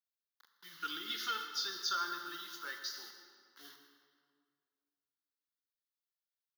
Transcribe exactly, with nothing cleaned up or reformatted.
Überliefert sind seine Briefwechsel.